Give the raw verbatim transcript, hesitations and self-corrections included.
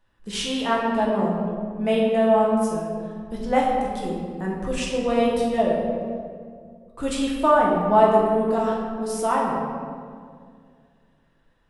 The Shi-an-gannon made no answer, but left the king and pushed away to know. Could he find why the Gruagach was silent?